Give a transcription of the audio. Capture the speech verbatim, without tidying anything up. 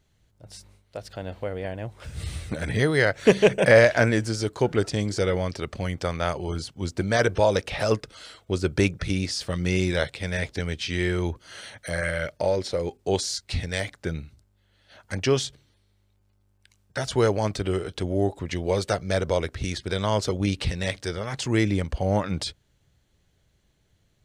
that's that's kind of where we are now. And here we are. uh, and there's a couple of things that I wanted to point on. That was was the metabolic health was a big piece for me, that connecting with you, uh, also us connecting, and just that's where I wanted to, to work with you, was that metabolic piece, but then also we connected, and that's really important.